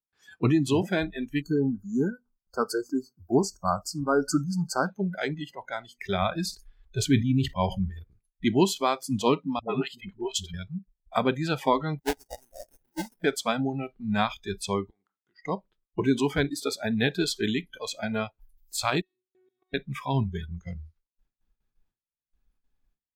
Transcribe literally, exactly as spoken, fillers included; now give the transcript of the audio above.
Und insofern entwickeln wir tatsächlich Brustwarzen, weil zu diesem Zeitpunkt eigentlich noch gar nicht klar ist, dass wir die nicht brauchen werden. Die Brustwarzen sollten mal eine richtige Brust werden, aber dieser Vorgang wird ungefähr zwei Monate nach der Zeugung gestoppt. Und insofern ist das ein nettes Relikt aus einer Zeit, hätten Frauen werden können.